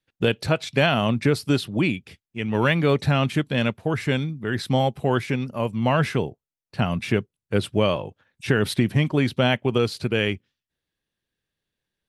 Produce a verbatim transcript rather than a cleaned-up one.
that touched down just this week in Marengo Township and a portion, very small portion, of Marshall Township as well. Sheriff Steve Hinckley's back with us today.